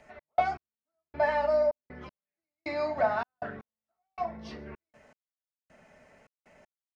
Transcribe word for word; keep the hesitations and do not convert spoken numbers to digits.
What's the matter? You feel right, don't you?